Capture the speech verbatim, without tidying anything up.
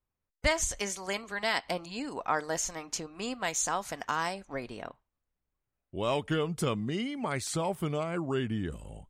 This is Lynn Brunette, and you are listening to Me, Myself, and I Radio. Welcome to Me, Myself, and I Radio.